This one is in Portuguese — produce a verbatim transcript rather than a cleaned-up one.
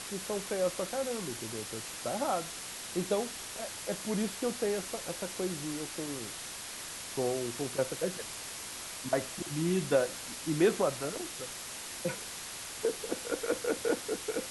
que são feias pra caramba, entendeu? Então tipo, tá errado. Então, é, é por isso que eu tenho essa, essa coisinha com, com, com festa caipira. Mas comida e mesmo a dança.